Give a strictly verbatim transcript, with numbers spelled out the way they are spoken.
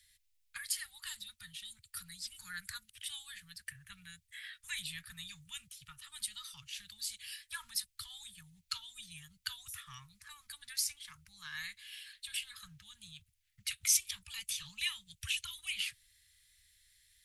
而且我感觉本身可能英国人他不知道为什么就感觉他们的味觉可能有问题吧，他们觉得好吃的东西要么就高油高盐高糖，他们根本就欣赏不来，就是很多你就欣赏不来调料，我不知道为什么。